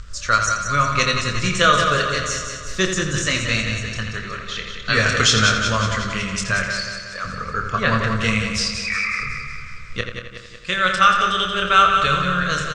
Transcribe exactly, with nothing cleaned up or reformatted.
It's trust. We won't get into the details, but it fits in the same vein as the ten thirty-one exchange. Yeah, it's pushing that long-term gains tax down the road, or yeah, long-term yeah. gains. Yep, yep, yep. Okay, we'll talk a little bit about donor as